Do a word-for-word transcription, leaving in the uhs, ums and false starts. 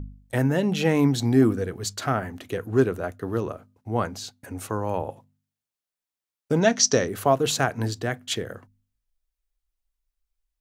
And then James knew that it was time to get rid of that gorilla once and for all. The next day, Father sat in his deck chair.